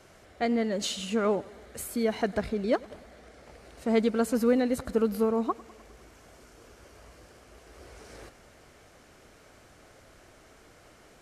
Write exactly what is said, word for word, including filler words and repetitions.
اننا نشجعوا السياحه الداخليه. فهذه بلاصه زوينه اللي تقدروا تزوروها.